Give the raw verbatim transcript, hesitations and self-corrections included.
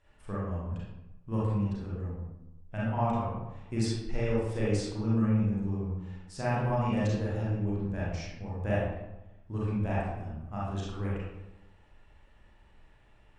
for a moment, looking into the room, and Otto, his pale face glimmering in the gloom, sat upon the edge of the heavy wooden bench, or bed, looking back at them out of his great